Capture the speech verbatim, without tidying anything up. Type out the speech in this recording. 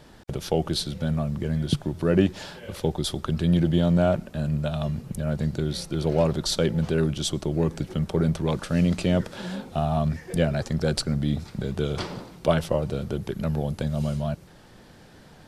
The focus has been on getting this group ready. The focus will continue to be on that, and um, you know, I think there's there's a lot of excitement there just with the work that's been put in throughout training camp. Um, yeah, and I think that's going to be the, the by far the, the number one thing on my mind.